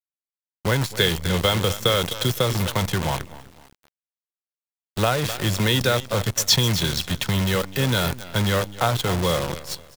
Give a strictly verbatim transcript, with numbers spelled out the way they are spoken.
Wednesday, November third, two thousand twenty-one. Life is made up of exchanges between your inner and your outer worlds.